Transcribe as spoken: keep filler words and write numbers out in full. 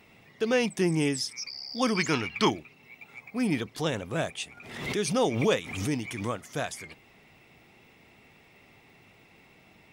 The main thing is, what are we gonna do? We need a plan of action. There's no way Vinny can run faster than